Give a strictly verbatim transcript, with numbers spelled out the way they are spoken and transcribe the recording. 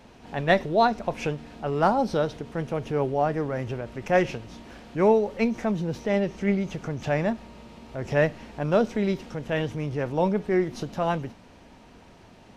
And that white option allows us to print onto a wider range of applications. Your ink comes in a standard three litre container, okay, and those three litre containers means you have longer periods of time